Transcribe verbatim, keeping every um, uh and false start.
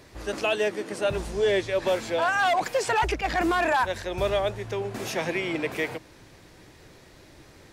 تطلع لي هيك كيس فواجئ برشا. اه وقت سلعت لك اخر مره؟ اخر مره عندي تو شهرين هيك.